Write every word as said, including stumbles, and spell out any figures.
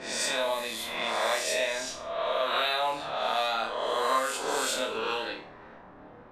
sit on these right stands around uh, the first portion of the building.